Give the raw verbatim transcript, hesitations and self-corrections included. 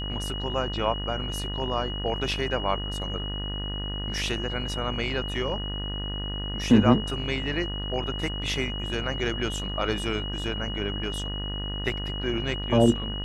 bakması kolay, cevap vermesi kolay. Orada şey de vardı sanırım. Müşteriler hani sana mail atıyor. Hı Müşteri hı. attığın mailleri orada tek bir şey üzerinden görebiliyorsun. Arayüzü üzerinden görebiliyorsun. Tek tıkla ürünü Al- ekliyorsun.